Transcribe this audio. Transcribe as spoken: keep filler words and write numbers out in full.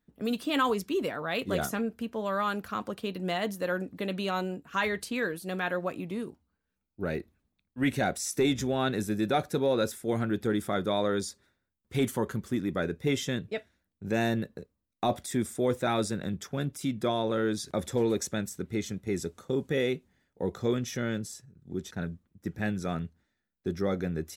I mean, you can't always be there, right? Like yeah. some people are on complicated meds that are going to be on higher tiers no matter what you do. Right. Recap. Stage one is the deductible. That's four hundred thirty-five dollars paid for completely by the patient. Yep. Then up to four thousand twenty dollars of total expense, the patient pays a copay or coinsurance, which kind of depends on the drug and the